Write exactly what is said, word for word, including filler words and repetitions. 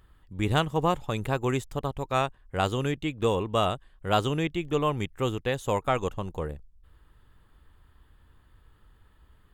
বিধানসভাত সংখ্যাগৰিষ্ঠতা থকা ৰাজনৈতিক দল বা ৰাজনৈতিক দলৰ মিত্ৰজোঁটে চৰকাৰ গঠন কৰে।